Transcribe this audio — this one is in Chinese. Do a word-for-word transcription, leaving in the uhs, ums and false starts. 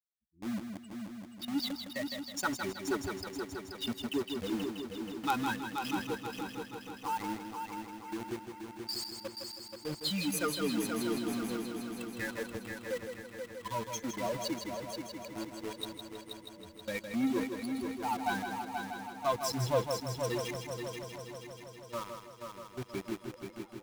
上上上上上上上上上，其实就可以慢慢慢慢慢慢发音。基于上述原因，然后去了解在鱼尾鱼尾大班到之后争取争取，啊，不决定不决定。